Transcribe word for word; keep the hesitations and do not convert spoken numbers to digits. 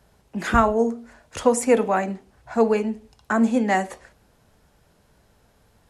Nghawl, Rhoshirwaun, Hywyn, Anhunedd.